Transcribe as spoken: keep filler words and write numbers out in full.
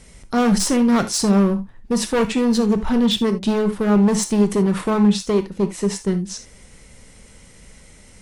Oh, say not so. Misfortunes are the punishment due for our misdeeds in a former state of existence.